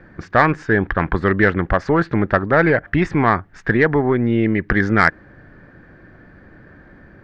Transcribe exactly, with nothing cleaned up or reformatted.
инстанциям, там, по зарубежным посольствам и так далее, письма с требованиями признать